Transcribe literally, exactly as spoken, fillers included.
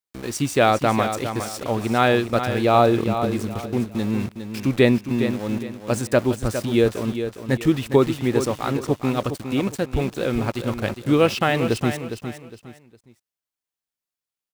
Es hieß ja damals echtes Originalmaterial und von diesen verschwundenen Studenten und was ist da bloß passiert. Und natürlich wollte ich mir das auch angucken, aber zu dem Zeitpunkt ähm, hatte ich noch keinen Führerschein. Das nächste, das nächste, das nächste, das nächste.